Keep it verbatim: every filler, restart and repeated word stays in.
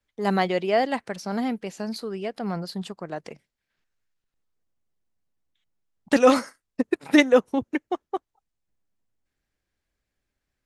La mayoría de las personas empiezan su día tomándose un chocolate. Te lo, te lo juro.